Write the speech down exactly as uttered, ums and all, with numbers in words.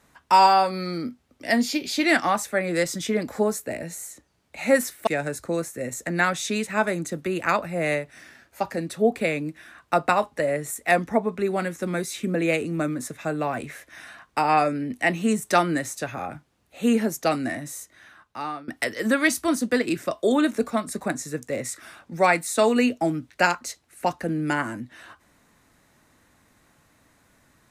Um, and she, she didn't ask for any of this and she didn't cause this. His fucker has caused this. And now she's having to be out here fucking talking about this and probably one of the most humiliating moments of her life. Um, and he's done this to her. He has done this. Um, the responsibility for all of the consequences of this rides solely on that fucking man.